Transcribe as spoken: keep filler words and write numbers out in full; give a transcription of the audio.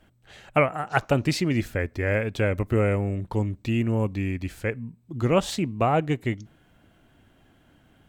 Allora, ha, ha tantissimi difetti, eh? Cioè proprio è un continuo di difetti, grossi bug che